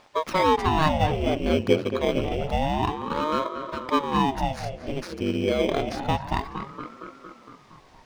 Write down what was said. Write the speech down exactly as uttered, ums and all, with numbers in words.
No difficulty. Studio and